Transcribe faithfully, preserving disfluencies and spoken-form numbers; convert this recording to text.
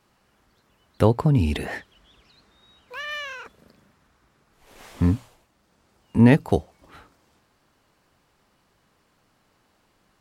どこにいる？ん？猫？